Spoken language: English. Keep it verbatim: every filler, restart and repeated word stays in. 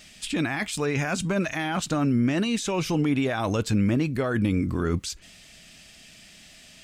The question actually has been asked on many social media outlets and many gardening groups.